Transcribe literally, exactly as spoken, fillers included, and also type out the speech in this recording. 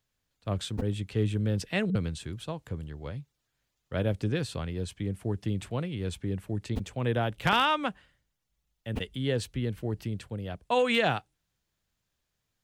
Talk some Rage Occasion men's and women's hoops, all coming your way. Right after this on E S P N fourteen twenty, E S P N fourteen twenty dot com, and the E S P N fourteen twenty app. Oh, yeah.